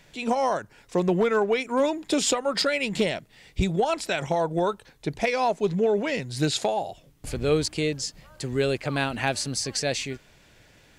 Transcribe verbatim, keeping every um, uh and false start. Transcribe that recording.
hard from the winter weight room to summer training camp. He wants that hard work to pay off with more wins this fall. For those kids to really come out and have some success.